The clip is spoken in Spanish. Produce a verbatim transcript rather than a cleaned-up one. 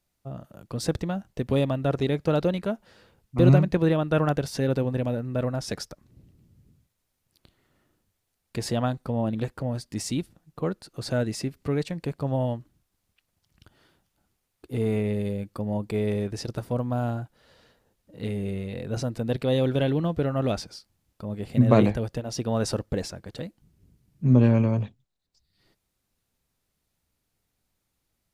con séptima, te puede mandar directo a la tónica, pero uh-huh. también te podría mandar una tercera o te podría mandar una sexta. Que se llaman como en inglés como deceive chords, o sea, deceive progression, que es como eh, como que de cierta forma eh, das a entender que vaya a volver al uno, pero no lo haces. Como que genera vale. esta cuestión así como de sorpresa, ¿cachai? Vale, vale, vale.